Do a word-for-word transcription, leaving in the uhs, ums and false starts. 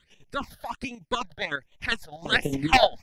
The fucking bugbear has less health.